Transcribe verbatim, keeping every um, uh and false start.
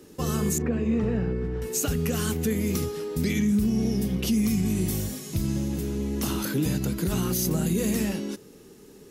Закаты, переулки, ах, лето красное.